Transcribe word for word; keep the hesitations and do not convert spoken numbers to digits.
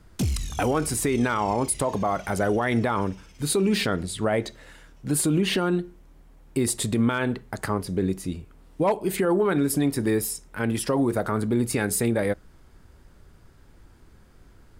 I want to say now, I want to talk about, as I wind down, the solutions, right? The solution is to demand accountability. Well, if you're a woman listening to this and you struggle with accountability and saying that you're